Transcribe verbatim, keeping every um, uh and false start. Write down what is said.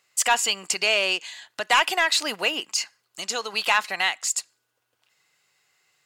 discussing today, but that can actually wait until the week after next.